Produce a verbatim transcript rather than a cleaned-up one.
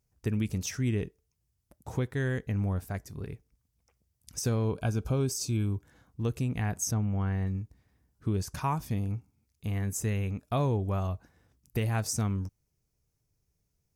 then we can treat it quicker and more effectively. So as opposed to looking at someone who is coughing and saying, oh, well, they have some